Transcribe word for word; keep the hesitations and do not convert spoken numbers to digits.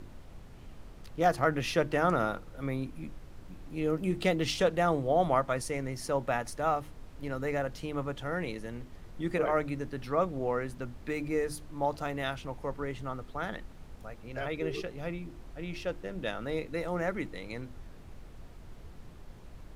Yeah, it's hard to shut down a. I mean, you, you know, you can't just shut down Walmart by saying they sell bad stuff. You know, they got a team of attorneys, and you could right. argue that the drug war is the biggest multinational corporation on the planet. Like, you know, Absolutely. how are you gonna shut? How do you how do you shut them down? They they own everything, and